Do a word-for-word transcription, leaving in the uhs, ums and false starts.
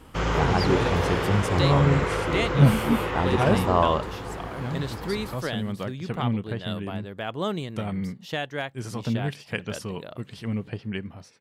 Dann ist es auch deine Möglichkeit, dass du wirklich immer nur Pech im Leben hast.